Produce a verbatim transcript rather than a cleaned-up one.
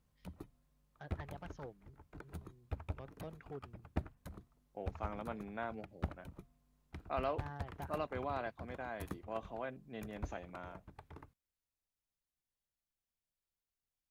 อันนี้ผสมลดต้นทุนโอ้ฟังแล้วมันน่าโมโหนะอ้าวแล้วถ้าเราไปว่าอะไรเขาไม่ได้ดิเพราะเขาว่าเนียนๆใส่มา